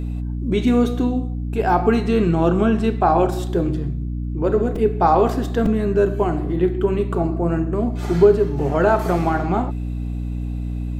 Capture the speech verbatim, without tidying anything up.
बीजी वस्तु के आपणी जे नॉर्मल जे पावर सिस्टम है बराबर, ए पावर सिस्टम अंदर पण इलेक्ट्रॉनिक कॉम्पोनन्टनो खूब ज बहोळा प्रमाण में